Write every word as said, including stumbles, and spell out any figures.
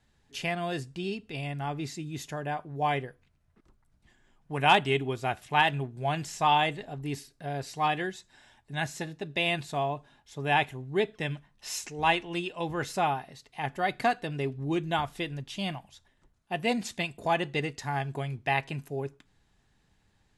Channel is deep, and obviously you start out wider. What I did was I flattened one side of these uh, sliders, then I set it at the bandsaw so that I could rip them slightly oversized. After I cut them, they would not fit in the channels. I then spent quite a bit of time going back and forth